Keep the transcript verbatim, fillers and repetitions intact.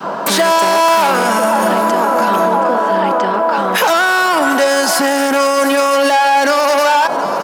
I'm dancing on your light, oh,